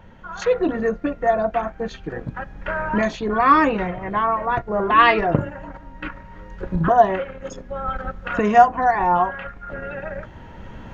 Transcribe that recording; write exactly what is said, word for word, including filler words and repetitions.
She could have just picked that up off the street. Now she lying, and I don't like little liars. But to help her out,